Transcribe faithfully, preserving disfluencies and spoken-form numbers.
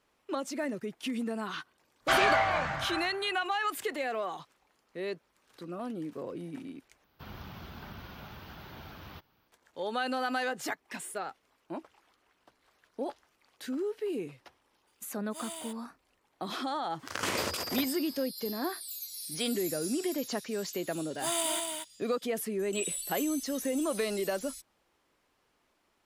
間違いなく一級品だな。そうだ、記念に名前をつけてやろう。えっと何がいい？お前の名前はジャッカスさ。ん？お、トゥービー。その格好は？ああ、水着といってな、人類が海辺で着用していたものだ。動きやすい上に体温調整にも便利だぞ。